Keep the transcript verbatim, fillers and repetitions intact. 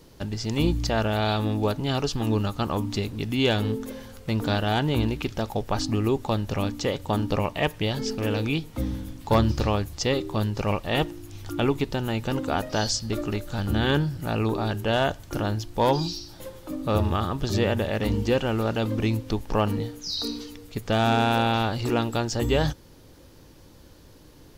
Nah, di sini cara membuatnya harus menggunakan objek. Jadi yang lingkaran yang ini kita kopas dulu, Ctrl C, Ctrl F ya. Sekali lagi Ctrl C, Ctrl F. Lalu kita naikkan ke atas, diklik kanan, lalu ada transform, eh, maaf Z, ada arranger, lalu ada bring to front ya. Kita hilangkan saja.